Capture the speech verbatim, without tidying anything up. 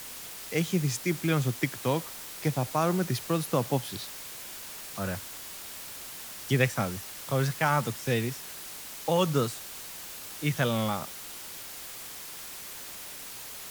έχει βυζιστεί πλέον στο TikTok και θα πάρουμε τις πρώτες του απόψεις. Ωραία. Κοίταξε να δεις. Χωρίς καν να το ξέρεις, όντως ήθελα να